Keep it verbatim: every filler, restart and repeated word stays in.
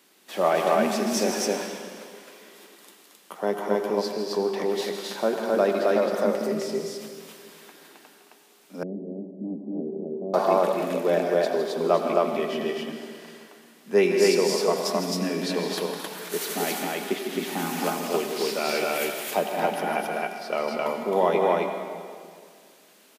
Tridenza, Crag Craglockers, Gore-Tex coat, lady lady competence. Hardly anywhere where some lovely, lovely edition. These, These sort of some new sort of, it's made, made fifty pounds upwards, so had had for that, so I'm quite, quite